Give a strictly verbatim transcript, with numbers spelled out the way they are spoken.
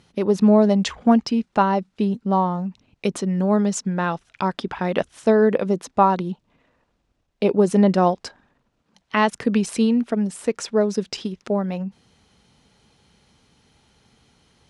It was more than twenty-five feet long. Its enormous mouth occupied a third of its body. It was an adult, as could be seen from the six rows of teeth forming.